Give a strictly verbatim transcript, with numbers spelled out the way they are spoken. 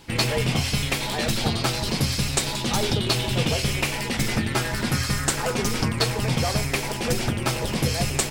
They come. I have come. I believe in the right of the I believe that the majority of the great people connect